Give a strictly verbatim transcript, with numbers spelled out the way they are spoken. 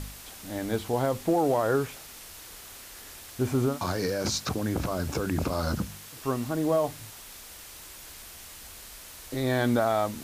And this will have four wires. This is an I S twenty-five thirty-five from Honeywell. And um,